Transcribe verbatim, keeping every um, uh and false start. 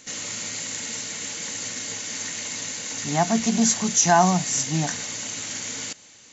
Я по тебе скучала, Сбер.